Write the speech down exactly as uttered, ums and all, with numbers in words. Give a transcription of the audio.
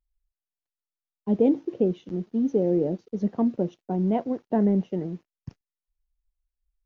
Identification of these areas is accomplished by network dimensioning.